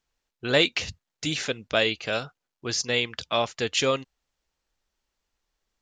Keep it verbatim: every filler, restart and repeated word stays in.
Lake Diefenbaker was named after John